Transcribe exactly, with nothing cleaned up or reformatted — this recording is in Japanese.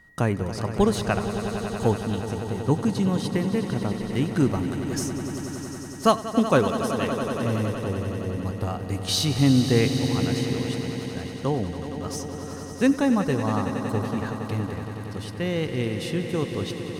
北海道札幌市からコーヒーについて独自の視点で語っていく番組です。さあ今回はですね、えー、また歴史編でお話をしていきたいと思います。前回まではコーヒー発見伝、そして、えー、宗教として